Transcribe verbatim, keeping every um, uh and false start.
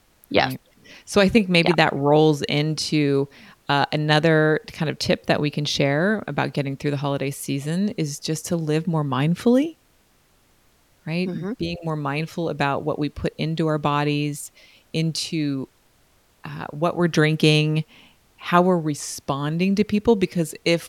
Yes. Right? So I think maybe yeah. that rolls into uh, another kind of tip that we can share about getting through the holiday season is just to live more mindfully, right? Mm-hmm. Being more mindful about what we put into our bodies, into uh, what we're drinking, how we're responding to people. Because if